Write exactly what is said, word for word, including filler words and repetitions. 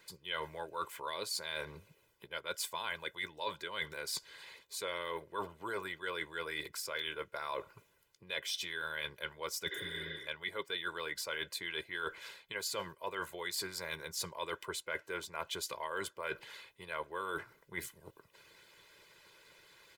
you know, more work for us, and you know, that's fine. Like, we love doing this. So we're really, really, really excited about next year and, and what's the, and we hope that you're really excited too, to hear, you know, some other voices and, and some other perspectives, not just ours, but, you know, we're, we've,